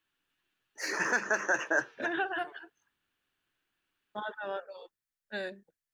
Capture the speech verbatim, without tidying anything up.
맞아, 맞아. 네.